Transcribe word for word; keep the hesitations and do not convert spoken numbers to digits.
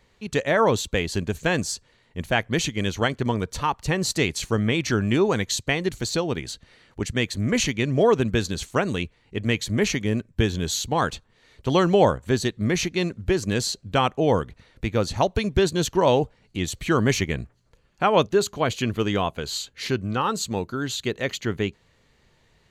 to aerospace and defense. In fact, Michigan is ranked among the top ten states for major new and expanded facilities, which makes Michigan more than business-friendly. It makes Michigan business-smart. To learn more, visit michigan business dot org, because helping business grow is pure Michigan. How about this question for the office? Should non-smokers get extra vacation?